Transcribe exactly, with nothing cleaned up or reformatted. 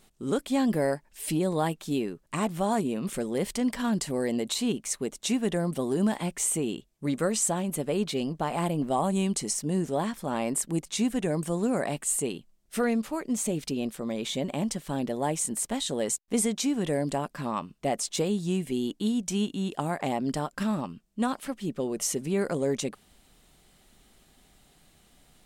Look younger, feel like you. Add volume for lift and contour in the cheeks with Juvederm Voluma X C. Reverse signs of aging by adding volume to smooth laugh lines with Juvederm Volure X C. For important safety information and to find a licensed specialist, visit Juvederm dot com. That's J U V E D E R M dot com. Not for people with severe allergic